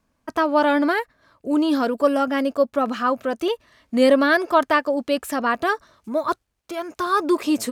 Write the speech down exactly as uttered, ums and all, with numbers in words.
वातावरणमा उनीहरूको लगानीको प्रभावप्रति निर्माणकर्ताको उपेक्षाबाट म अत्यन्त दुखी छु।